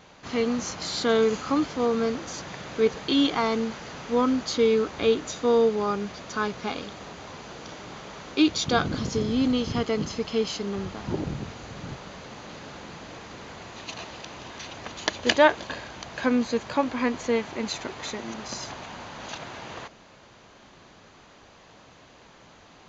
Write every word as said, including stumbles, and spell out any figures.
pins show the conformance with E N one two eight four one type A. Each duck has a unique identification number. The duck comes with comprehensive instructions.